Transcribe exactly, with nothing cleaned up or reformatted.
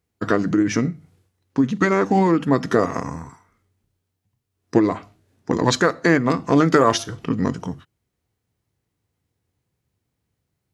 calibration, που εκεί πέρα έχω ερωτηματικά πολλά. πολλά. Βασικά ένα, αλλά είναι τεράστιο το ερωτηματικό.